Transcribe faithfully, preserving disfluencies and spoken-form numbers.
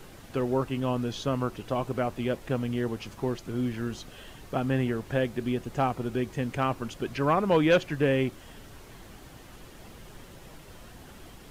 they're working on this summer to talk about the upcoming year, which, of course, the Hoosiers, by many, are pegged to be at the top of the Big Ten Conference. But Geronimo yesterday